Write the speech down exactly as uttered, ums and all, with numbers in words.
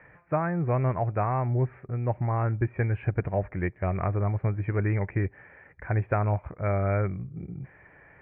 sein, sondern auch da muss nochmal ein bisschen eine Schippe draufgelegt werden. Also da muss man sich überlegen, okay, kann ich da noch äh,